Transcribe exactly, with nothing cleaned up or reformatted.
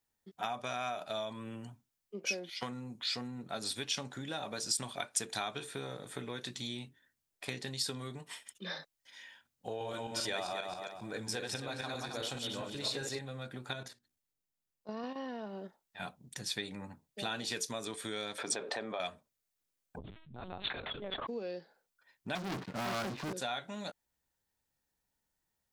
aber ähm, Okay. schon, schon, also es wird schon kühler, aber es ist noch akzeptabel für, für Leute, die Kälte nicht so mögen. Und ja, im September kann man sogar schon die Nordlichter sehen, wenn man Glück hat. Ah. Ja, deswegen plane ich jetzt mal so für, für September. Ja, cool. Na gut, äh, ich würde sagen,